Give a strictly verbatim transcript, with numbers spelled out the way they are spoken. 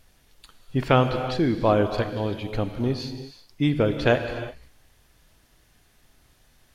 He founded two biotechnology companies, Evotec